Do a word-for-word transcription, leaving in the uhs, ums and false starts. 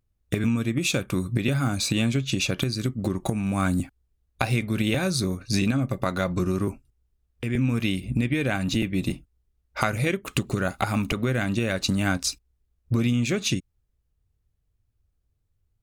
Ebimuri bishatu biri ahansi y'enjoki ishatu eziri kuguruka omu mwanya. Ahaiguru yazo ziine amapapa ga bururu. Ebimuri n'eby'erangi ibiri. Hariho erikutukura aha mutwe gw'erangi ya kinyaatsi. Buri njoki